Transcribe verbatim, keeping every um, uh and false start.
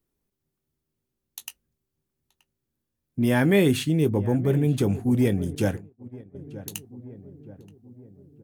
Niamey shi ne babban birnin Jamhuriyar Nijar.